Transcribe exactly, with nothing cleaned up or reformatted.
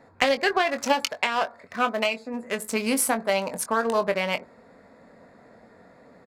And a good way to test out combinations is to use something and squirt a little bit in it